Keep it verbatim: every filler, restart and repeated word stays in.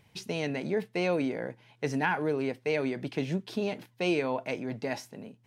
understand that your failure is not really a failure because you can't fail at your destiny.